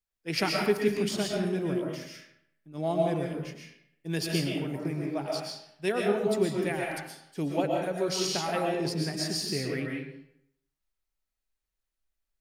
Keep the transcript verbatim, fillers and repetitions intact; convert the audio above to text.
They shot fifty percent in the mid-range, in the long mid-range, in this game, according to Cleanly Glass. They are going to adapt to whatever style is necessary